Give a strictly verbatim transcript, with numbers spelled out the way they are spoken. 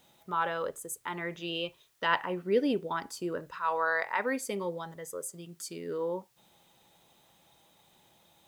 motto. It's this energy that I really want to empower every single one that is listening to